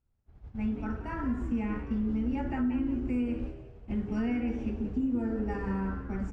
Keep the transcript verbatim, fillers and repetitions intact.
la importancia que inmediatamente el Poder Ejecutivo, la